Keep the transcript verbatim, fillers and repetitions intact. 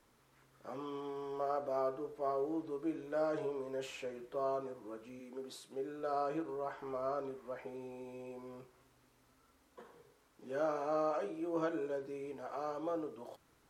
أما بعد فأعوذ بالله من الشيطان الرجيم بسم الله الرحمن الرحيم يا أيها الذين آمنوا ادخلوا